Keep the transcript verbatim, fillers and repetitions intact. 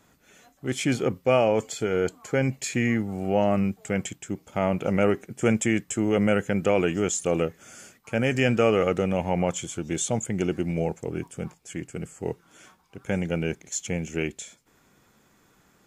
which is about uh, twenty-one, twenty-two pound American, twenty-two American dollar, U S dollar. Canadian dollar, I don't know how much it will be. Something a little bit more, probably twenty-three, twenty-four, depending on the exchange rate.